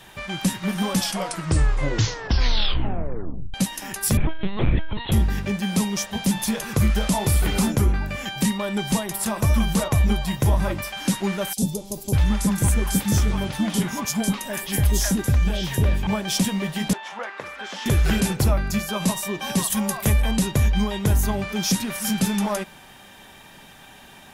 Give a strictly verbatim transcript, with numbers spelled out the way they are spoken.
mit nur einem Schlag im Mund. Zieh in die Lunge, spuckt den Teer wieder aus wie Kugel. Wie meine Rhymes haben, du rap nur die Wahrheit. Und lass die Rapper verbluten, die selbst nicht immer googeln. Drum Africa Shit, Land, meine Stimme, jeder Track ist der Shit. Jeden Tag dieser Hustle, es findet kein Ende. Nur ein Messer und ein Stift sind in mein